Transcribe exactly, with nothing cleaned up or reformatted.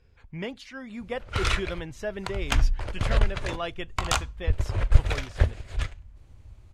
Make sure you get it to them in seven days, determine if they like it and if it fits before you send it.